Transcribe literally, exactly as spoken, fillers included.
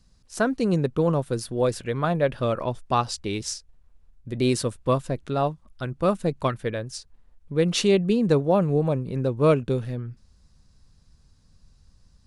Something in the tone of his voice reminded her of past days, the days of perfect love and perfect confidence, when she had been the one woman in the world to him.